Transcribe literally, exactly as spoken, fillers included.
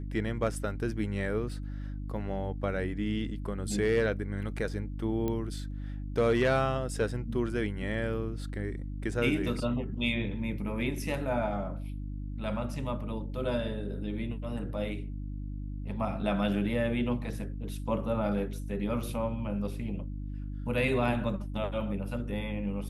tienen bastantes viñedos como para ir y, y conocer, al menos que hacen tours. ¿Todavía se hacen tours de viñedos? ¿Qué, qué sabes Sí, de eso? totalmente. Mi, mi provincia es la, la máxima productora de, de vinos del país. Es más, la mayoría de vinos que se exportan al exterior son mendocinos. Por ahí vas a encontrar un vino salteño, unos